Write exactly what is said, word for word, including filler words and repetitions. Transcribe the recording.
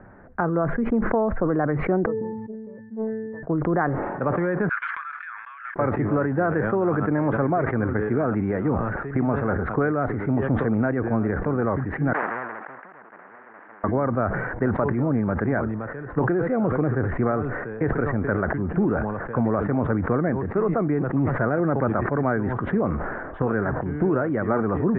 habló a Swissinfo sobre la versión dos mil siete cultural. La particularidad es todo lo que tenemos al margen del festival, diría yo. Fuimos a las escuelas, hicimos un seminario con el director de la oficina la guarda del patrimonio inmaterial. Lo que deseamos con este festival es presentar la cultura, como lo hacemos habitualmente, pero también instalar una plataforma de discusión sobre la cultura y hablar de los grupos.